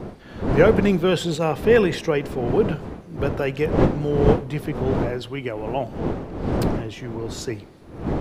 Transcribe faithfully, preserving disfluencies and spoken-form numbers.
The opening verses are fairly straightforward, but they get more difficult as we go along, as you will see.